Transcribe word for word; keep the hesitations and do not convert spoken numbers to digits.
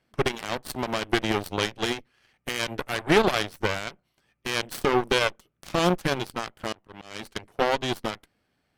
putting out some of my videos lately, and I realized that, and so that content is not compromised and quality is not